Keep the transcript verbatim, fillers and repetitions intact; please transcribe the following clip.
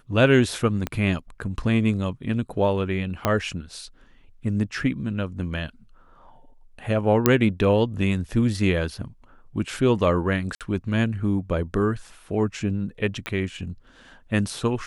Letters from the camp complaining of inequality and harshness in the treatment of the men have already dulled the enthusiasm which filled our ranks with men who, by birth, fortune, education, and social